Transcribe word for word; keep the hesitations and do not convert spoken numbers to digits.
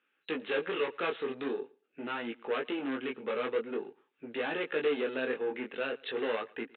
ಜಗ್ ರೊಕ್ಕ ಸುರ್ದು ನಾ ಈ ಕ್ವಾಟಿ ನೋಡ್ಲಿಕ್ ಬರೋ ಬದ್ಲು ಬ್ಯಾರೆ ಕಡೆ ಎಲ್ಲಾರೆ ಹೋಗಿದ್ರ ಚಲೋ ಆಗ್ತಿತ್ತು.